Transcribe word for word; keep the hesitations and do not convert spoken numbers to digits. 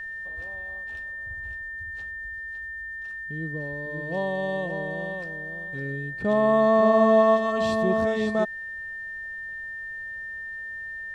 ای کاش تو خیمه